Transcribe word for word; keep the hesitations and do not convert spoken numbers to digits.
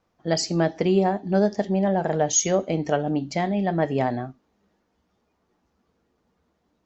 La simetria no determina la relació entre la mitjana i la mediana.